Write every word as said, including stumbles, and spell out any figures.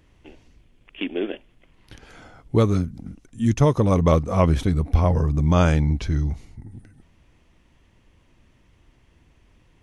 keep moving. Well, the, you talk a lot about, obviously, the power of the mind to